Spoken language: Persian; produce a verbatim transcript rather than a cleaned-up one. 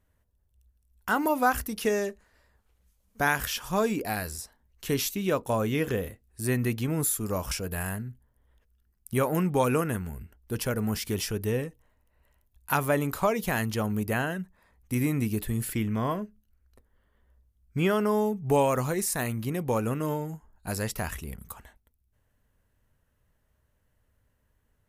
اما وقتی که بخش‌هایی از کشتی یا قایق زندگیمون سوراخ شدن یا اون بالونمون دچار مشکل شده، اولین کاری که انجام میدن، دیدین دیگه تو این فیلم‌ها، میان و بارهای سنگین بالون رو ازش تخلیه میکنن.